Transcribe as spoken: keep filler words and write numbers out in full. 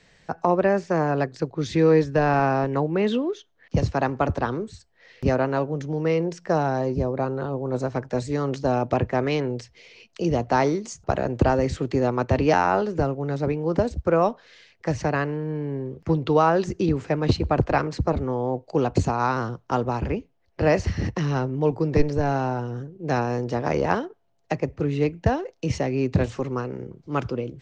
Obres, eh, l'execució és de nou mesos i es faran per trams. Hi haurà alguns moments que hi haurà algunes afectacions d'aparcaments i de talls per entrada i sortida de materials d'algunes avingudes, però que seran puntuals i ho fem així per trams per no col·lapsar el barri. Res, eh, molt contents de, d'engegar ja aquest projecte i seguir transformant Martorell.